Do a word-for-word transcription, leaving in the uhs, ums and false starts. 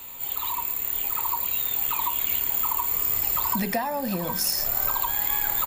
The Garo Hills.